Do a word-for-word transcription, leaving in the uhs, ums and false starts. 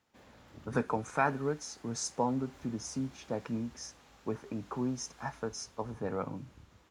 The Confederates responded to the siege techniques with increased efforts of their own.